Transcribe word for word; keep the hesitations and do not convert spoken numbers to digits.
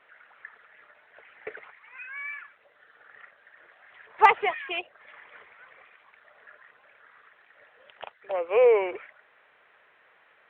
Va chercher. Bravo.